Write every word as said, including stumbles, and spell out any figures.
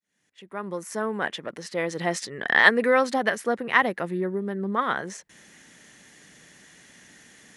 She grumbled so much about the stairs at Heston, and the girls had that sloping attic over your room and Mama's.